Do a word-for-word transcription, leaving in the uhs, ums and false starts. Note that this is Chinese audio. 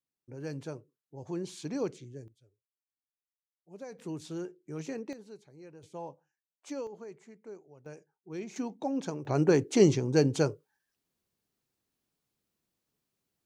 的认证，我分十六级认证。我在主持有线电视产业的时候，就会去对我的维修工程团队进行认证。